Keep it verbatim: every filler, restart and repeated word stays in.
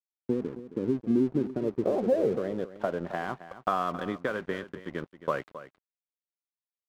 So his movement penalty. Oh, hey. Terrain is cut in half, um, and he's got advantage against like like